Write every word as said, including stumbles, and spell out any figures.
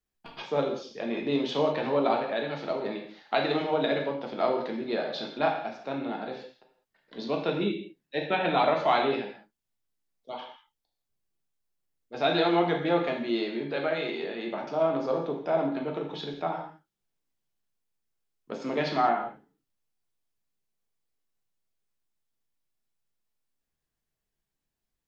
خالص يعني ليه مش هو كان هو اللي عار- عارفها في الاول يعني. عادل امام هو اللي عرف بطه في الاول كان بيجي عشان لا استنى عارف. بس بطه دي انت واحد اللي عرفه عليها. صح. بس عادل امام معجب بيها وكان بي... بيبدا بقى ي- يبعت لها نظرات وبتاع لما كان بياكل الكشري بتاعها. بس ما جاش معاه.